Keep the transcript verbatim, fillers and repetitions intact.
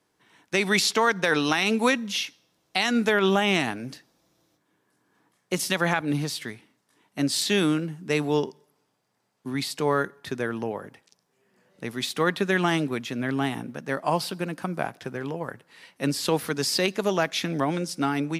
They restored their language and their land. It's never happened in history. And soon they will restore to their Lord. They've restored to their language and their land, but they're also going to come back to their Lord. And so for the sake of election, Romans nine, we